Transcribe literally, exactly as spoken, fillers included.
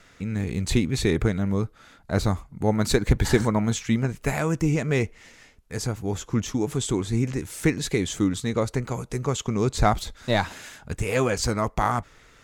en, en tv-serie på en eller anden måde. Altså, hvor man selv kan bestemme, hvornår man streamer det. Der er jo det her med, altså, vores kulturforståelse, hele det, fællesskabsfølelsen, ikke også? Den går, den går sgu noget tabt. Ja. Og det er jo altså nok bare